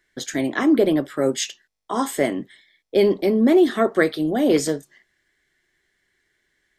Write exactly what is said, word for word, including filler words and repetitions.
training, I'm getting approached often in, in many heartbreaking ways of